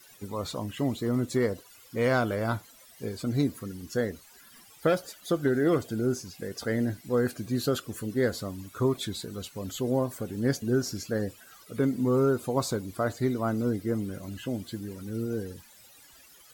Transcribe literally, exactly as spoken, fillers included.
vores organisationsevne til at lære og lære øh, sådan helt fundamentalt. Først så blev det øverste ledelseslag træne, hvorefter de så skulle fungere som coaches eller sponsorer for det næste ledelseslag, og den måde fortsatte vi faktisk hele vejen ned igennem organisationen, til vi var nede